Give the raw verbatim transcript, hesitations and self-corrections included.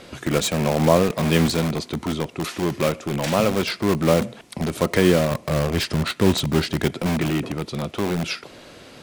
Zirkulation normal an dem Sinn, dass der Bus auch durch Stuhl bleibt, wo normalerweise Stuhl bleibt und der Verkehr äh, Richtung Stolzebusch, die geht umgelegt, die wird zur Naturumstraße